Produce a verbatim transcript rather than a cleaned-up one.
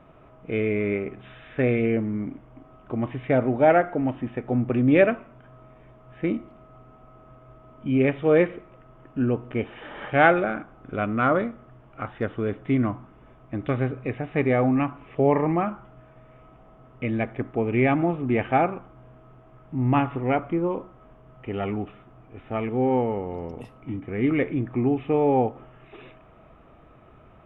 eh, se, como si se arrugara, como si se comprimiera, ¿sí? Y eso es lo que jala la nave hacia su destino. Entonces esa sería una forma en la que podríamos viajar más rápido que la luz. Es algo increíble. Incluso